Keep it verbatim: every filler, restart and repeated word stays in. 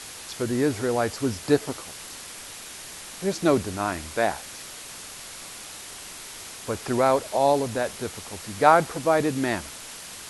for the Israelites was difficult. There's no denying that. But throughout all of that difficulty, God provided manna.